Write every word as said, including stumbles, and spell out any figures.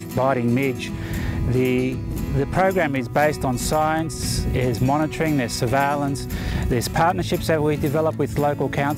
Lighting Midge. The, the program is based on science, there's monitoring, there's surveillance, there's partnerships that we develop with local councils.